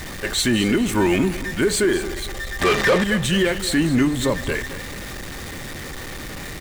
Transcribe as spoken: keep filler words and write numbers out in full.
X C Newsroom, this is the W G X C News Update.